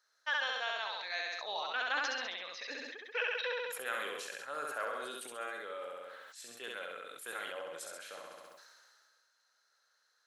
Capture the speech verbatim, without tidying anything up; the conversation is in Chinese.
那那那那我大概哇，那那真的很有钱，非常有钱。他在台湾就是住在那个新店的非常遥远的山上。